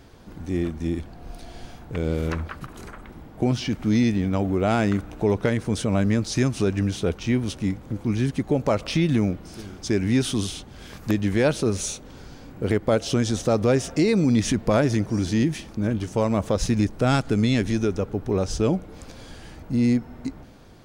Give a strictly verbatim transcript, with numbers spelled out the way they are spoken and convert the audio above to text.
De, de é, constituir, inaugurar e colocar em funcionamento centros administrativos que, inclusive, que compartilham Sim. serviços de diversas repartições estaduais e municipais, inclusive, né, de forma a facilitar também a vida da população. E,